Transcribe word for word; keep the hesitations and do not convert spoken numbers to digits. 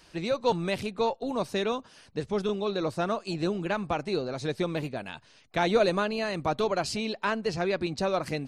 Perdió con México uno cero después de un gol de Lozano y de un gran partido de la selección mexicana. Cayó Alemania, empató Brasil, antes había pinchado Argentina.